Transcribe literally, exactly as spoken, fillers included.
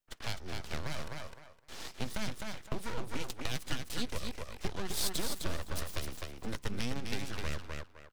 Absolutely right. In fact, over a week after Depot, people are still talking about the fact that the main major